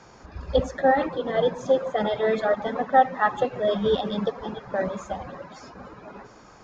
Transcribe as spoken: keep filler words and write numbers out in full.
Its current United States Senators are Democrat Patrick Leahy and Independent Bernie Sanders.